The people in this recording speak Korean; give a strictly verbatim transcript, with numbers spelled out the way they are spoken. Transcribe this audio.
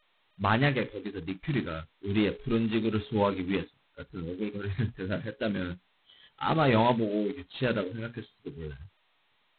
만약에 거기서 닉 퓨리가 우리의 푸른 지구를 수호하기 위해서 같은 오글거리는 대사를 했다면 아마 영화 보고 유치하다고 생각했을 수도 몰라요.